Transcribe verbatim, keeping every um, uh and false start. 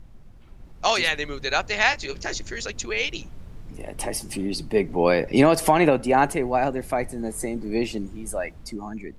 Oh yeah, they moved it up. They had to. Tyson Fury's like two eighty. Yeah, Tyson Fury's a big boy. You know what's funny though? Deontay Wilder fights in the same division. He's like two hundred.